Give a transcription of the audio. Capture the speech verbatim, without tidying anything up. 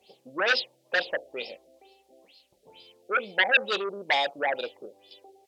वो कर सकते हैं। एक बहुत जरूरी बात याद रखें,